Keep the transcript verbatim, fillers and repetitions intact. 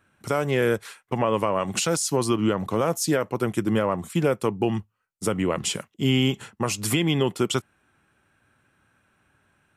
pranie, pomalowałam krzesło, zrobiłam kolację, a potem, kiedy miałam chwilę, to bum, zabiłam się. I masz dwie minuty przed